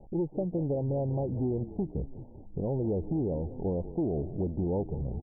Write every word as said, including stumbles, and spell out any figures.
It is something that a man might do in secret, that only a hero or a fool would do openly.